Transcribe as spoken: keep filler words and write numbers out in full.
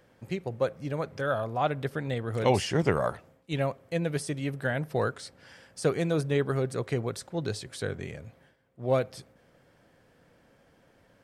people. But you know what? There are a lot of different neighborhoods. Oh, sure there are. You know, in the vicinity of Grand Forks. So in those neighborhoods, okay, what school districts are they in? What